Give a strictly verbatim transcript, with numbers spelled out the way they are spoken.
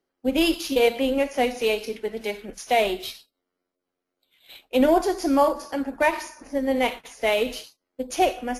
with each year being associated with a different stage. In order to molt and progress to the next stage, the tick must